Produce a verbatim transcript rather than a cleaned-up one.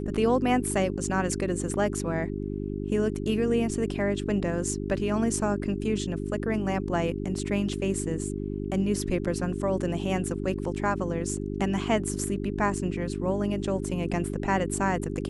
but the old man's sight was not as good as his legs were. He looked eagerly into the carriage windows, but he only saw a confusion of flickering lamplight and strange faces, and newspapers unfurled in the hands of wakeful travelers, and the heads of sleepy passengers rolling and jolting against the padded sides of the